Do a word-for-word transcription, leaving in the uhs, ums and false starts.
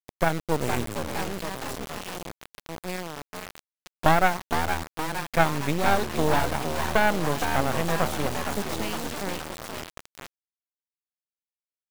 canto de Dios para, para, para cambiar o adaptarnos a la generación.